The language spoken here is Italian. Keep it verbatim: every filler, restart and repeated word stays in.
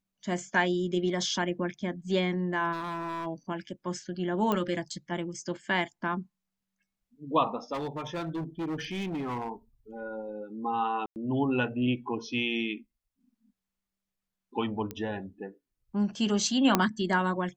Cioè stai, devi lasciare qualche azienda o qualche posto di lavoro per accettare questa offerta? Guarda, stavo facendo un tirocinio, eh, ma nulla di così coinvolgente. Un tirocinio, ma ti dava qualche